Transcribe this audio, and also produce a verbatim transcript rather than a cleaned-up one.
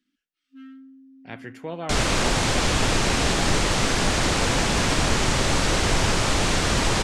After twelve hours...